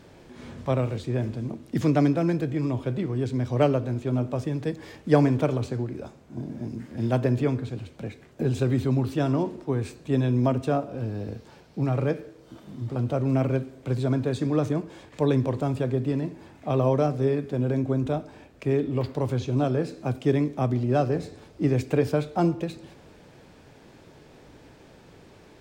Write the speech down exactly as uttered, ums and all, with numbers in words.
para residentes, ¿no? Y fundamentalmente tiene un objetivo, y es mejorar la atención al paciente y aumentar la seguridad ¿eh? en, en la atención que se les presta. El servicio murciano pues, tiene en marcha eh, una red, implantar una red precisamente de simulación por la importancia que tiene a la hora de tener en cuenta que los profesionales adquieren habilidades y destrezas antes